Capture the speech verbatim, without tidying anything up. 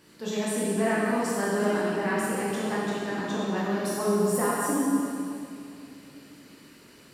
To, že ja si vyberám, koho sledujem a vyberám si aj čo tam čítam a čomu venujem svoju vzácnu